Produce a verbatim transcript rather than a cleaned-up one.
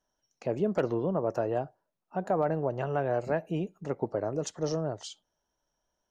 que havien perdut una batalla, acabaren guanyant la guerra i recuperant els presoners.